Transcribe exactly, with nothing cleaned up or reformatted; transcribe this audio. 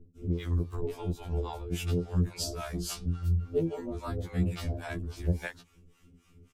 Your proposal polished organ size. Or would like to make an impact with your next